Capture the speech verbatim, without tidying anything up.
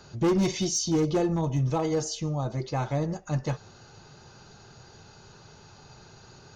bénéficie également d'une variation avec la reine interposée.